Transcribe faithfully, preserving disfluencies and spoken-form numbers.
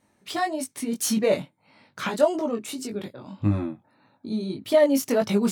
피아니스트의 집에 가정부로 취직을 해요. 음. 이 피아니스트가 되고